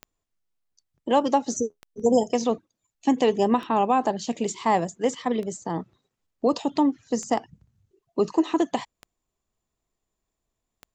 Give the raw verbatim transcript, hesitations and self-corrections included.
لو بضعف الصيدلة كسرت، فانت بتجمعها على بعض على شكل سحابة زي السحاب اللي في السماء، وتحطهم في السقف، وتكون حاطط تحت